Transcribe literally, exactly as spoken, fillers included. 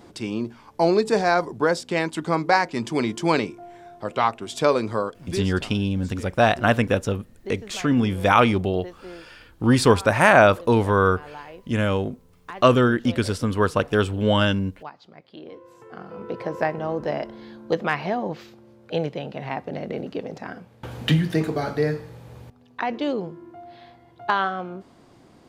only to have breast cancer come back in twenty twenty. Her doctor's telling her it's in your team and things like that. And I think that's a extremely valuable resource to have over, you know, other ecosystems where it's like there's one. Watch my kids um, because I know that with my health, anything can happen at any given time. Do you think about death? I do. Um,